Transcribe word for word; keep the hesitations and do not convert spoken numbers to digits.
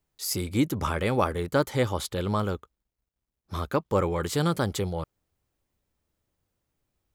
सेगीत भाडें वाडयतात हे हॉस्टेल मालक. म्हाका परवडचें ना तांचें मोल.